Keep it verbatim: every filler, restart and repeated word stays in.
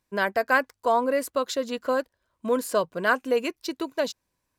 कर्नाटकांत काँग्रेस पक्ष जिखत म्हूण सपनांत लेगीत चिंतूंक नाशिल्लें.